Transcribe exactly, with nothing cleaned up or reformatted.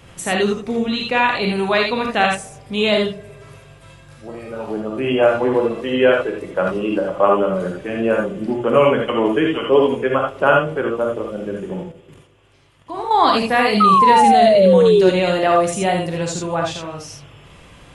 Salud Pública en Uruguay. ¿Cómo estás, Miguel? Bueno, buenos días, muy buenos días, Camila, Paula, María Eugenia, un gusto enorme estar con ustedes, sobre todo un tema tan, pero tan trascendente como este. ¿Cómo está el Ministerio haciendo el monitoreo de la obesidad entre los uruguayos?